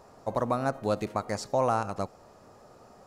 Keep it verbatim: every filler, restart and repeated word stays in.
proper banget buat dipakai sekolah atau